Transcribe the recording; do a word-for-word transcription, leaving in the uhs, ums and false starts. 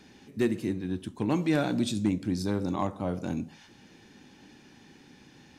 dedicated to Colombia, which is being preserved and archived and